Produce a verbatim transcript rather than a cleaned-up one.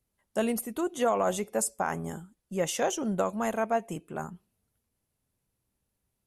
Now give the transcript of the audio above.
de l'Institut Geològic d'Espanya, i això és un dogma irrebatible.